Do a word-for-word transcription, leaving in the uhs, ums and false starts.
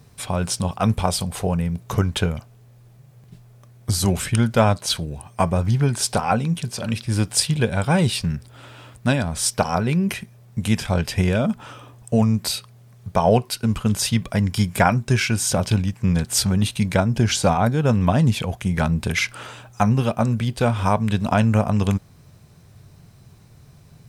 falls noch Anpassungen vornehmen könnte. So viel dazu. Aber wie will Starlink jetzt eigentlich diese Ziele erreichen? Naja, Starlink geht halt her und baut im Prinzip ein gigantisches Satellitennetz. Wenn ich gigantisch sage, dann meine ich auch gigantisch. Andere Anbieter haben den einen oder anderen